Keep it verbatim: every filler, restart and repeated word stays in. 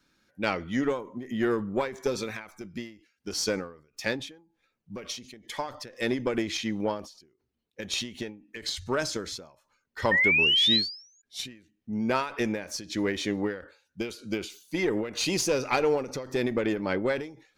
Now, you don't, your wife doesn't have to be the center of attention, but she can talk to anybody she wants to, and she can express herself comfortably. She's she's not in that situation where there's there's fear. When she says, I don't want to talk to anybody at my wedding,